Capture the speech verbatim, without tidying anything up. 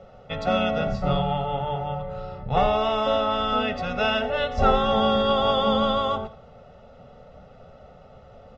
Whiter than snow, whiter than snow.